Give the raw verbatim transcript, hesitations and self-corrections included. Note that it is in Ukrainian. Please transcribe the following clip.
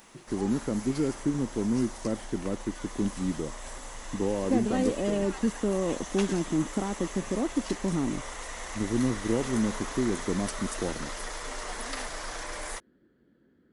Вони там дуже активно планують перші двадцять секунд відео. Бо це, він давай там е, чисто позначимо, срати це хороше чи погано? Ну, воно зроблено таке, як домашній формат.